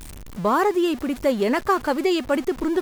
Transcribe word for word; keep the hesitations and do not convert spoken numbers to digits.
பாரதியை பிடித்த எனக்கா கவிதையை படித்து புரிந்து